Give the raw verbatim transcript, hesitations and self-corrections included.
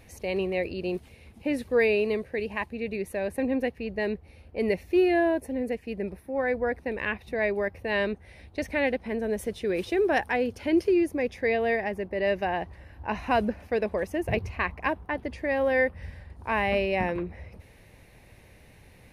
standing there eating his grain and pretty happy to do so. Sometimes I feed them in the field, sometimes I feed them before I work them, after I work them, just kind of depends on the situation. But I tend to use my trailer as a bit of a, a hub for the horses. I tack up at the trailer, I um,